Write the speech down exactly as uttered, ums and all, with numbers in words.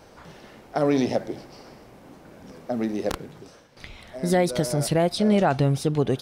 I'm really happy. I'm really happy. Zaista sam srećan i radujem se budućnosti.